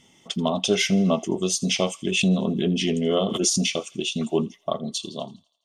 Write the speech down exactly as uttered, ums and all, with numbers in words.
mathematischen, naturwissenschaftlichen und ingenieurwissenschaftlichen Grundlagen zusammen.